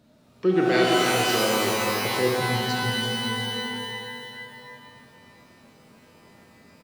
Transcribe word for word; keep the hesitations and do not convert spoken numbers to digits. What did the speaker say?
Pretty good matchup as uh, both teams